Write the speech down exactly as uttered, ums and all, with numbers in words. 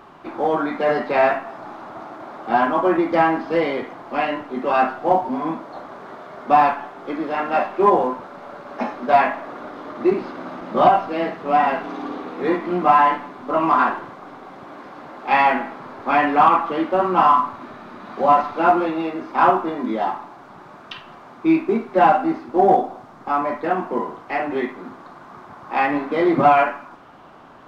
Old literature, uh, nobody can say when it was spoken, but it is understood that these verses were written by Brahma. And when Lord Chaitanya was traveling in South India, he picked up this book from a temple and written, and he delivered